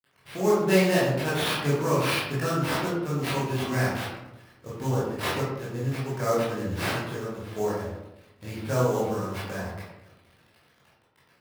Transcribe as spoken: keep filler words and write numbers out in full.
Ford bayonet touched Gavroche. The gun slipped from the soldier's grasp. A bullet struck the municipal guardsman in the center of the forehead, and he fell over on his back.